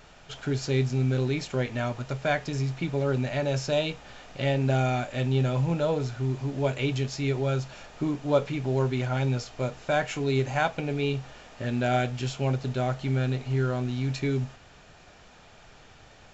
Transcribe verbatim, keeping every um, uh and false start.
crusades in the Middle East right now, but the fact is these people are in the N S A, and uh, and you know, who knows who, who what agency it was, who what people were behind this, but factually it happened to me, and I uh, just wanted to document it here on the YouTube.